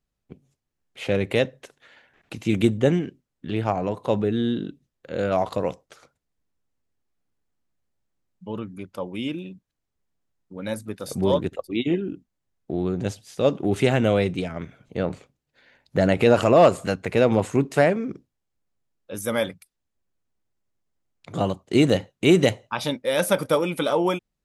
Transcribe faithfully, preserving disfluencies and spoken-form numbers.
شركات كتير جدا ليها علاقة بالعقارات. برج طويل وناس برج بتصطاد. طويل وناس بتصطاد وفيها نوادي يا عم، يلا. ده انا كده خلاص، ده انت كده المفروض فاهم. الزمالك. غلط. ايه ده؟ ايه ده؟ عشان اصلا كنت هقول في الاول